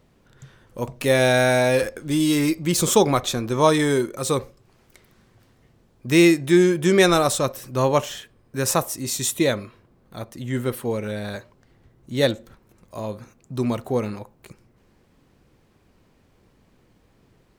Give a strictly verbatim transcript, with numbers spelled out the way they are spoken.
Och eh, vi, vi som såg matchen, det var ju, alltså, det, du, du menar alltså att det har varit, det har satts i system att Juve får eh, hjälp av domarkåren och...